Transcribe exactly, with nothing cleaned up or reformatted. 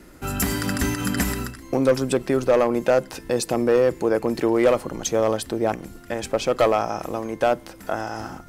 Un dels objectius de la unitat és també poder contribuir a la formació de l'estudiant. És per això que la, la unitat eh,